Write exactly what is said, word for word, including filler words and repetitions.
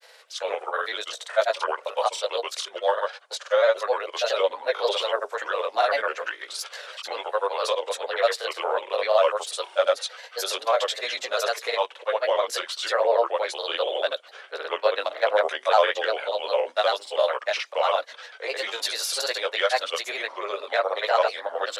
Scorer, he was just transported the bus and looked more. The transported the chest of Nicholas and her pretty real nine energies. When the purple has other something next to the world of the eye versus and that's this is not just teaching us that came out point one six zero or points the little limit. It would plug in the camera cloud to get one thousand dollar cash plan. Agencies assisting of the actions to give included the camera cloud humor